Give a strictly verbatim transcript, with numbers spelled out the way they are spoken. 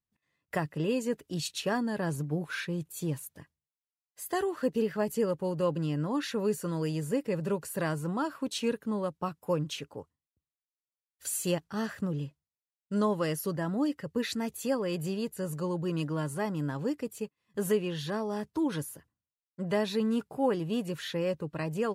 как лезет из чана разбухшее тесто. Старуха перехватила поудобнее нож, высунула язык и вдруг с размаху чиркнула по кончику. Все ахнули. Новая судомойка, пышнотелая девица с голубыми глазами на выкате, завизжала от ужаса. Даже Николь, видевшая эту проделку